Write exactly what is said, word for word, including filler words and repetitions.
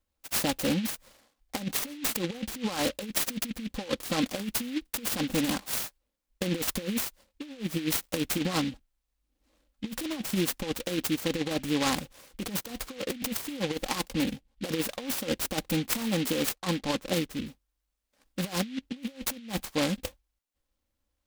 Settings, and change the WebUI H T T P port from eighty to something else. In this case, we will use eighty-one. We cannot use port eighty for the WebUI because that will interfere with Acme, that is also expecting challenges on port eighty. Then we go to Network,